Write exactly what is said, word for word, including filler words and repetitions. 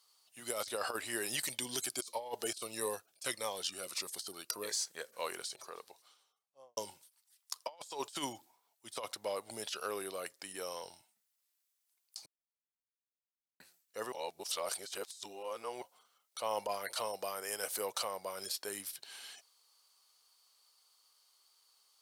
you guys got hurt here, and you can do look at this all based on your technology you have at your facility, correct? Yes. Yeah. Oh, yeah, that's incredible. Um, also, too, we talked about, we mentioned earlier, like the, um, every, oh, so I can get so I know combine, combine, the N F L combine, and they've,